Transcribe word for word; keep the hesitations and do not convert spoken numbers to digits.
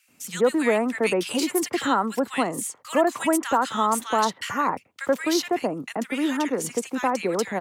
you'll be wearing for vacations to come with Quince. Go to quince.com slash pack for free shipping and three hundred sixty-five day return.